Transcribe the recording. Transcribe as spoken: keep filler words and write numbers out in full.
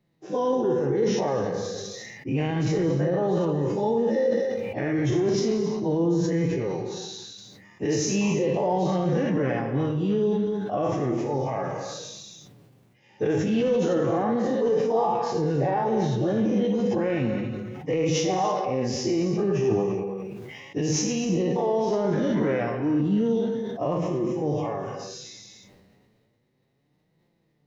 Flow with the rich harvest. The untilled meadows overflow with it, and rejoicing clothes their hills. The seed that falls on good ground will yield a fruitful harvest. The fields are garmented with flocks, and the valleys blanketed with rain. They shout and sing for joy. The seed that falls on good ground will yield a fruitful harvest.